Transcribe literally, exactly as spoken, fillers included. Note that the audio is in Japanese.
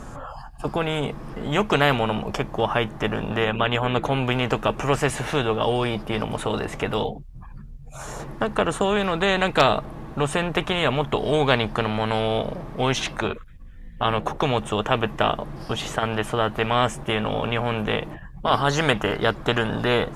そこに良くないものも結構入ってるんで、まあ日本のコンビニとかプロセスフードが多いっていうのもそうですけど、だからそういうので、なんか路線的にはもっとオーガニックなものを美味しく、あの穀物を食べた牛さんで育てますっていうのを日本でまあ初めてやってるんで、